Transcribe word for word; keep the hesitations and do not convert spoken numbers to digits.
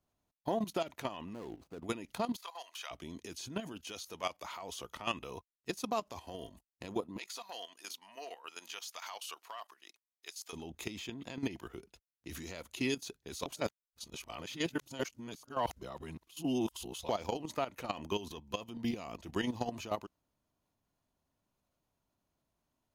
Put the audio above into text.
Homes dot com knows that when it comes to home shopping, it's never just about the house or condo. It's about the home. And what makes a home is more than just the house or property. It's the location and neighborhood. If you have kids, it's upset. Why Homes dot com goes above and beyond to bring home shoppers